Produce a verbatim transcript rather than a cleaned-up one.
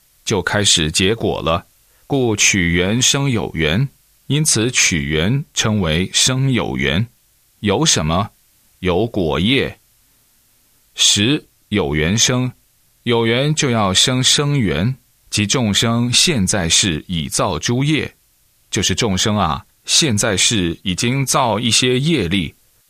就开始结果了，故取缘生有缘，因此取缘称为生有缘。有什么？有果业。十有缘生，有缘就要生生缘，即众生现在世已造诸业，就是众生啊，现在世已经造一些业力，